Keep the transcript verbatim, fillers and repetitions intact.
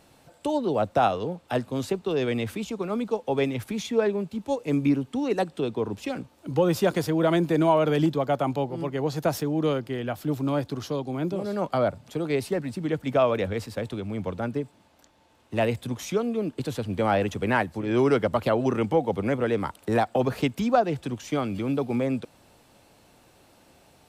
todo atado al concepto de beneficio económico o beneficio de algún tipo en virtud del acto de corrupción. Vos decías que seguramente no va a haber delito acá tampoco, mm. porque vos estás seguro de que la F L U F no destruyó documentos. No, no, no. A ver, yo lo que decía al principio y lo he explicado varias veces a esto que es muy importante. La destrucción de un... Esto es un tema de derecho penal, puro y duro, y capaz que aburre un poco, pero no hay problema. La objetiva destrucción de un documento